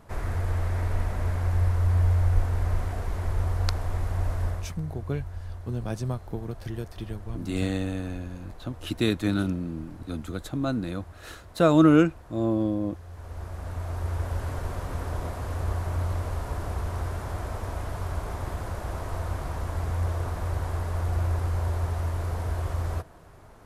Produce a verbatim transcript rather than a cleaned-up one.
춤곡을 오늘 마지막 곡으로 들려드리려고 합니다. 예, 참 기대되는 연주가 참 많네요. 자, 오늘 어,